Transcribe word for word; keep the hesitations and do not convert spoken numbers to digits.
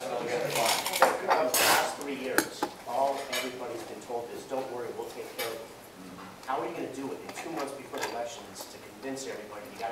So we got the the last three years, all everybody's been told is, don't worry, we'll take care of it. How are you going to do it in two months before the elections to convince everybody you got